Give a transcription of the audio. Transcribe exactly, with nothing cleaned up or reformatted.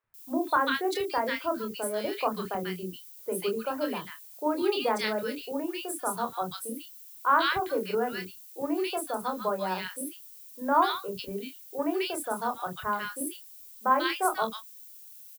ମୁଁ ପାଞ୍ଚଟି ତାରିଖ ବିଷୟରେ କହିପାରିବି। ସେଗୁଡ଼ିକ ହେଲା କୋଡ଼ିଏ ଜାନୁଆରୀ ଉଣେଇଶଶହ ଅଶୀ, ଆଠ ଫେବୃଆରୀ ଉଣେଇଶଶହ ବୟାଅଶୀ, ନଅ ଏପ୍ରିଲ ଉଣେଇଶଶହ ଅଠାଅଶୀ, ବାଇଶ